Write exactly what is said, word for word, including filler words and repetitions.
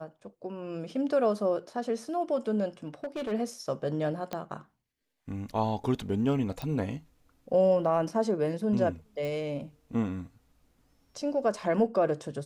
조금 힘들어서 사실 스노보드는 좀 포기를 했어. 몇 년 하다가. 음, 아, 그래도 몇 년이나 탔네. 어, 난 사실 음, 왼손잡이인데 음, 음. 친구가 잘못 가르쳐 줬어.